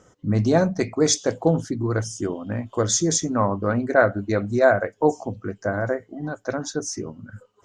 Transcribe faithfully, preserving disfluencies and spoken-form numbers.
Mediante questa configurazione, qualsiasi nodo è in grado di avviare o completare una transazione.